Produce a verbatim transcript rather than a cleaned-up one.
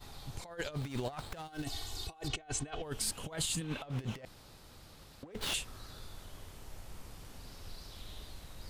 part of the Locked On Podcast Network's question of the day. Which